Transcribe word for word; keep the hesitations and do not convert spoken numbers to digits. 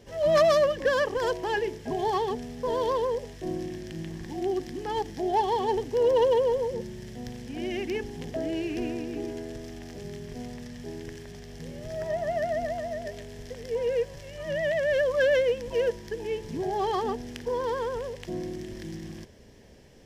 Волга разольется, тут на Волгу переплыть. И милый не смеется,